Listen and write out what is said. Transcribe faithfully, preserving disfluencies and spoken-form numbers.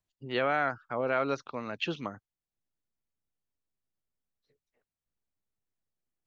Ya va, ahora hablas con la chusma.